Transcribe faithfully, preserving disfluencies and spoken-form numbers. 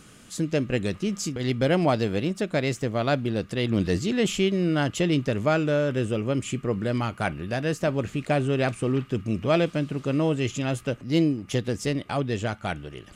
Suntem pregătiți, eliberăm o adeverință care este valabilă trei luni de zile și în acel interval rezolvăm și problema cardului. Dar astea vor fi cazuri absolut punctuale pentru că nouăzeci și cinci la sută din cetățeni au deja cardurile.